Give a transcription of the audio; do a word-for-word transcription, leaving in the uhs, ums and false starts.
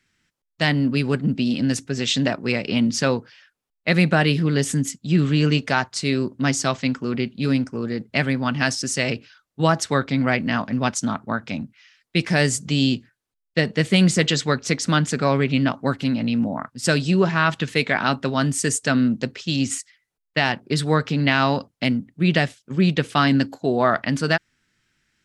then we wouldn't be in this position that we are in. So everybody who listens, you really got to, myself included, you included, everyone has to say what's working right now and what's not working, because the the, the things that just worked six months ago are really not working anymore. So you have to figure out the one system, the piece that is working now, and redef- redefine the core. And so that